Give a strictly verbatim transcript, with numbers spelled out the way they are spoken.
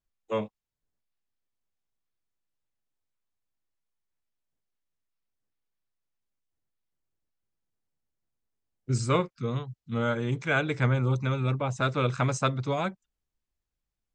آه. بالظبط اه، ما يمكن اقل كمان، اللي هو تنام الاربع ساعات ولا الخمس ساعات بتوعك.